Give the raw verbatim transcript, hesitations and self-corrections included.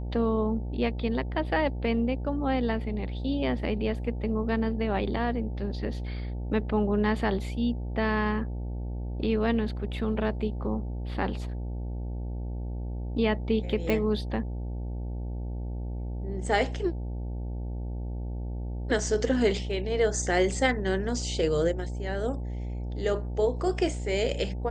Exacto. Y aquí en la casa depende como de las energías. Hay días que tengo ganas de bailar, entonces me pongo una salsita y bueno, escucho un ratico salsa. ¿Y a ti Qué qué te bien. gusta? ¿Sabes que nosotros el género salsa no nos llegó demasiado? Lo poco que sé es